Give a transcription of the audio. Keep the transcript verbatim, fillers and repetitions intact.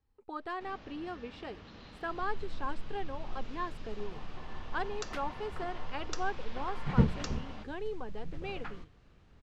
પોતાના પ્રિય વિષય સમાજશાસ્ત્રનો અભ્યાસ કર્યો અને પ્રોફેસર એડવર્ડ રોસ પાસેથી ઘણી મદદ મેળવી.